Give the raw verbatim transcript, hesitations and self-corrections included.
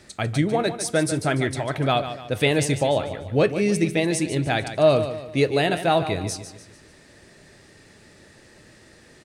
I do want to spend some time here talking about the fantasy fallout here. What is the fantasy impact of the Atlanta Falcons